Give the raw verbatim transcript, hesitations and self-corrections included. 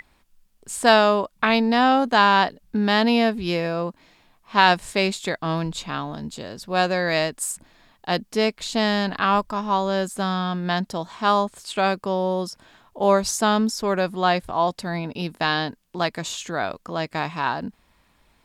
So I know that many of you have faced your own challenges, whether it's addiction, alcoholism, mental health struggles, or some sort of life-altering event like a stroke like I had.